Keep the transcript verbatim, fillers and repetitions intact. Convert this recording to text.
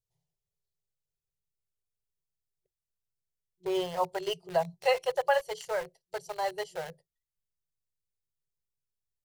de, o película. ¿Qué, qué te parece Shrek? Personajes de Shrek.